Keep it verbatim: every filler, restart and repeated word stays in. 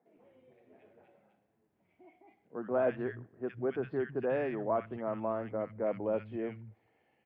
We're glad you're with us here today. You're watching online. God, God bless you.